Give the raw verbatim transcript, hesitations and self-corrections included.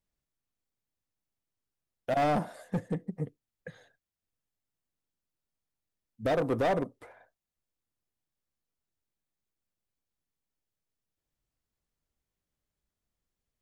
اه. ضرب ضرب.